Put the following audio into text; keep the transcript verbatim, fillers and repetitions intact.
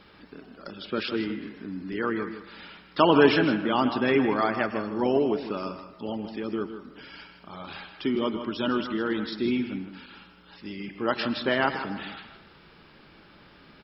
especially in the area of television and beyond today, where I have a role with, uh, along with the other uh, two other presenters, Gary and Steve, and the production staff. And